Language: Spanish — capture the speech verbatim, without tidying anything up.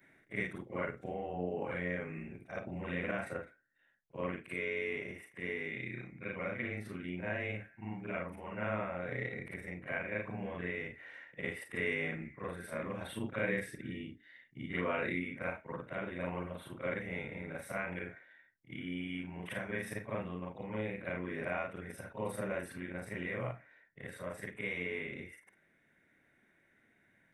que tu cuerpo em, acumule grasas, porque este, recuerda que la insulina es mm, la hormona eh, que se encarga como de este, procesar los azúcares y, y llevar y transportar, digamos, los azúcares en, en la sangre. Y muchas veces cuando uno come carbohidratos y esas cosas, la insulina se eleva. Eso hace que